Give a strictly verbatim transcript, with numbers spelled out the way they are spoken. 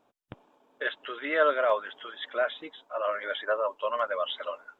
Estudia el grau d'Estudis Clàssics a la Universitat Autònoma de Barcelona.